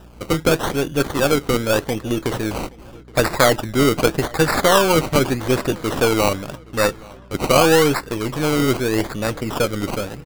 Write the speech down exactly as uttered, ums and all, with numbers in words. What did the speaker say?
I think that's the, that's the other thing that I think Lucas is, has tried to do, but because Star Wars has existed for so long now, right? Like Star Wars originally was released in nineteen seventy-seven,